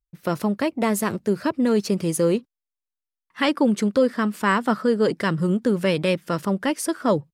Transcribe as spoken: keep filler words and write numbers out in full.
và phong cách đa dạng từ khắp nơi trên thế giới. Hãy cùng chúng tôi khám phá và khơi gợi cảm hứng từ vẻ đẹp và phong cách xuất khẩu.